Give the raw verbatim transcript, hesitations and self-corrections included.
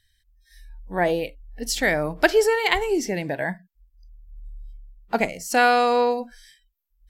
Right. It's true. But he's getting, I think he's getting better. Okay, so